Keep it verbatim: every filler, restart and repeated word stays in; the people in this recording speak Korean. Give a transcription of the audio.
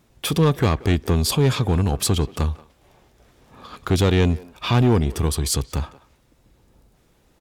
초등학교 앞에 있던 서예 학원은 없어졌다. 그 자리엔 한의원이 들어서 있었다.